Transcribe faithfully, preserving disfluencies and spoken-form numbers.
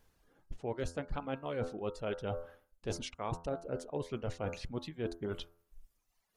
Vorgestern kam ein neuer Verurteilter, dessen Straftat als ausländerfeindlich motiviert gilt.